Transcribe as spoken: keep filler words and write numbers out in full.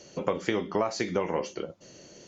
el perfil clàssic del rostre.